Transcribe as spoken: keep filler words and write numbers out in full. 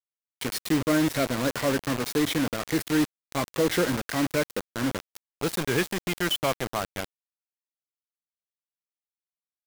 Just two friends having a lighthearted conversation about history, pop culture, and the context of current events. Listen to History Teachers Talking Podcast.